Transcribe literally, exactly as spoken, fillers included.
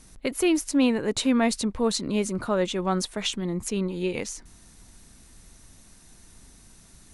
It seems to me that the two most important years in college are one's freshman and senior years.